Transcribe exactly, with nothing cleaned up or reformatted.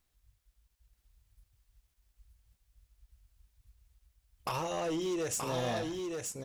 ああ、いいですね。